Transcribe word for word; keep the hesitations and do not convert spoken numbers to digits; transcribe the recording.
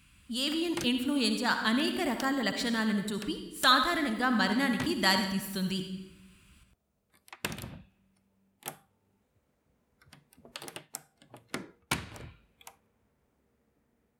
Avian influenza అనేక రకాల లక్షణాలను చూపి సాధారణంగా మరణానికి దారితీస్తుంది.